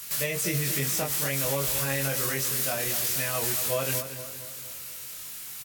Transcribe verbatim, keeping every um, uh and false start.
Nancy, who's been suffering a lot of pain over recent days, is now with God. And